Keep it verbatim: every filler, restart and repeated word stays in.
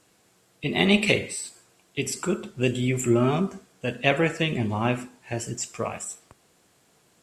In any case, it's good that you've learned that everything in life has its price.